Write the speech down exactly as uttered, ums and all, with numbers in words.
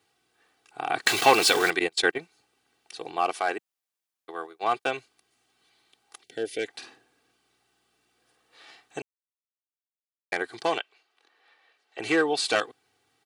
uh, components that we're going to be inserting. So we'll modify these where we want them. Perfect. And standard component. And here we'll start with